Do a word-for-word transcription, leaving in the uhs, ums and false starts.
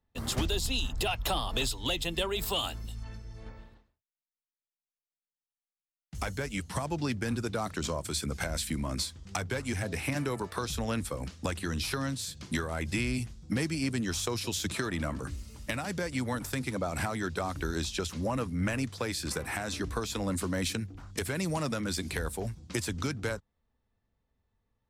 with a Z dot com is legendary fun. I bet you've probably been to the doctor's office in the past few months. I bet you had to hand over personal info, like your insurance, your I D, maybe even your social security number. And I bet you weren't thinking about how your doctor is just one of many places that has your personal information. If any one of them isn't careful, it's a good bet